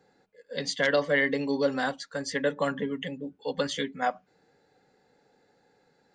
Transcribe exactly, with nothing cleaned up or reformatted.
Instead of editing Google Maps, consider contributing to OpenStreetMap.